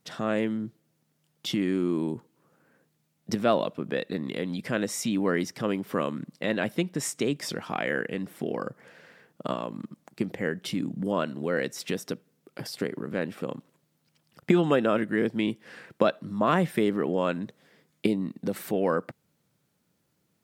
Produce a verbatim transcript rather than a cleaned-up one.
time to develop a bit, and, and you kind of see where he's coming from. And I think the stakes are higher in four um, compared to one, where it's just a, a straight revenge film. People might not agree with me, but my favorite one in the four